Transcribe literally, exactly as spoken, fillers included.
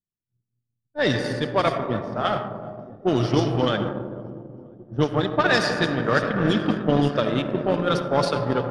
É isso, se você parar pra pensar, pô, o Giovani. O Giovani parece ser melhor que muito ponta aí que o Palmeiras possa vir a